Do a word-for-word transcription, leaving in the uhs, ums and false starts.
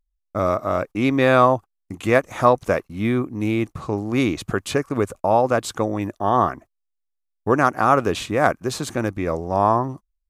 uh, uh, email, get help that you need, please, particularly with all that's going on. We're not out of this yet. This is going to be a long,